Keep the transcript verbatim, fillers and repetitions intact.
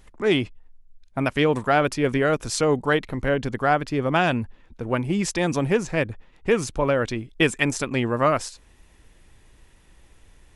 Me. And the field of gravity of the Earth is so great compared to the gravity of a man, that when he stands on his head, his polarity is instantly reversed.